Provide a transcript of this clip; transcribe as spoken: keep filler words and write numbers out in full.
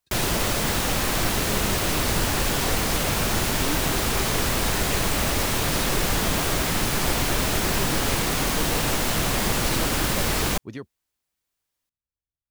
With your